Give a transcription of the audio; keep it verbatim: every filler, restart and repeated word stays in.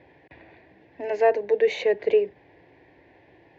назад в будущее три